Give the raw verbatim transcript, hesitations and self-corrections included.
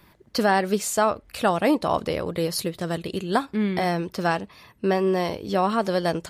tyvärr, vissa klarar ju inte av det och det slutar väldigt illa, mm. eh, tyvärr. Men eh, jag hade väl den